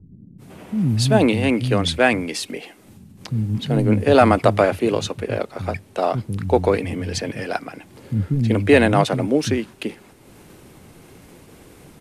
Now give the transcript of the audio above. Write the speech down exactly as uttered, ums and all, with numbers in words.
Mm. Svängihenki on svängismi. Se on niin kuin elämäntapa ja filosofia, joka kattaa koko inhimillisen elämän. Siinä on pienenä osana musiikki,